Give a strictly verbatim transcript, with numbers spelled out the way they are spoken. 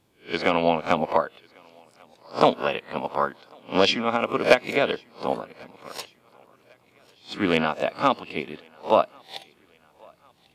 is going to want to come apart. Don't let it come apart. Unless you know how to put it back together, don't let it come apart. It's really not that complicated, but